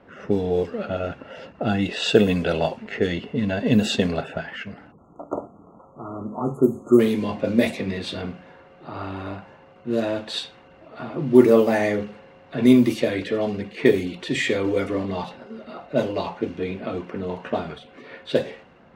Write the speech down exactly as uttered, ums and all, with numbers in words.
for uh, a cylinder lock key in a, in a similar fashion. Um, I could dream up a mechanism uh, that uh, would allow an indicator on the key to show whether or not a lock had been open or closed. So